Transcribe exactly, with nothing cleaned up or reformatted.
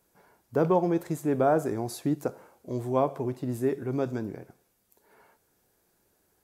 D'abord, on maîtrise les bases et ensuite, on voit pour utiliser le mode manuel.